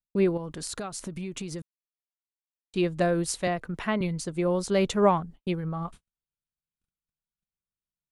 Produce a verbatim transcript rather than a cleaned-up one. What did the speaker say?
We will discuss the beauties of of those fair companions of yours later on, he remarked.